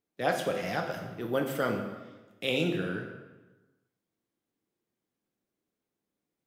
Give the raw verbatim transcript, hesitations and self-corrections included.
That's what happened. It went from anger